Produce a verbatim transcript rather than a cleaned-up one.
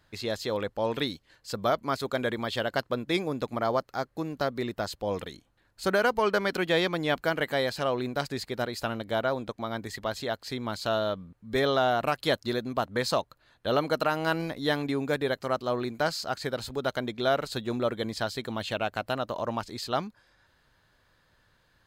apresiasi oleh Polri, sebab masukan dari masyarakat penting untuk merawat akuntabilitas Polri. Saudara, Polda Metro Jaya menyiapkan rekayasa lalu lintas di sekitar Istana Negara untuk mengantisipasi aksi massa bela rakyat jilid empat besok. Dalam keterangan yang diunggah Direktorat Lalu Lintas, aksi tersebut akan digelar sejumlah organisasi kemasyarakatan atau ormas Islam